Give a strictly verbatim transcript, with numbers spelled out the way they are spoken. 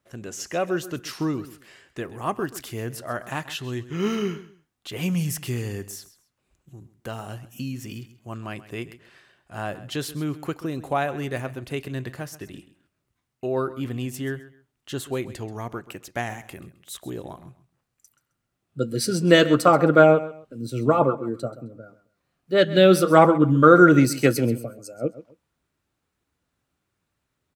and discovers the truth that Robert's kids are actually Jamie's kids. Well, duh, easy, one might think. Uh, just move quickly and quietly to have them taken into custody. Or, even easier, just wait until Robert gets back and squeal on him. But this is Ned we're talking about, and this is Robert we were talking about. Ned knows that Robert would murder these kids when he finds out.